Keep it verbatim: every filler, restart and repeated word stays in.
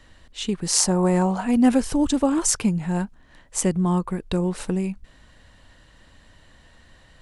"She was so ill, I never thought of asking her," said Margaret dolefully.